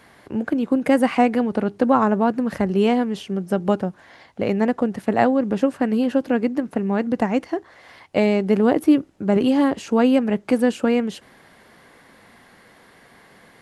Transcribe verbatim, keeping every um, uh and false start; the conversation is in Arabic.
ممكن يكون كذا حاجة مترتبة على بعض مخلياها مش متظبطة. لان انا كنت في الاول بشوفها ان هي شاطرة جدا في المواد بتاعتها، آه، دلوقتي بلاقيها شوية مركزة شوية مش